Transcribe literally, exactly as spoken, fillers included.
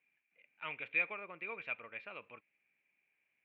Aunque estoy de acuerdo contigo que se ha progresado, porque